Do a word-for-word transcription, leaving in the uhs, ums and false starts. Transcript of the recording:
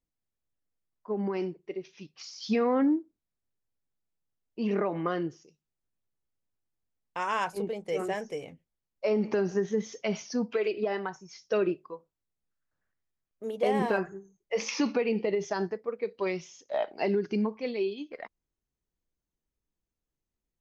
como entre ficción y romance. Ah, súper Entonces, interesante. entonces es, es súper, y además histórico. Mira, Entonces es súper interesante porque pues eh, el último que leí